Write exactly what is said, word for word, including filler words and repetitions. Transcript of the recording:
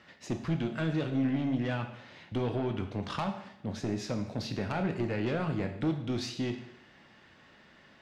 C'est plus de un virgule huit milliard d'euros de contrats, donc c'est des sommes considérables. Et d'ailleurs, il y a d'autres dossiers